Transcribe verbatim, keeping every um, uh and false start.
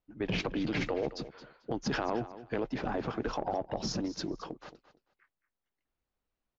wieder stabil steht und sich auch relativ einfach wieder kann anpassen in Zukunft.